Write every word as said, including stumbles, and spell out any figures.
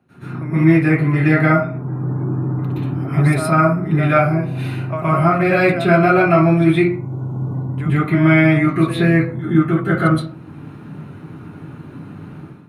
उम्मीद है कि मिलेगा, हमेशा मिला है। और हाँ, मेरा एक चैनल है नमो म्यूजिक, जो कि मैं यूट्यूब से यूट्यूब पे कम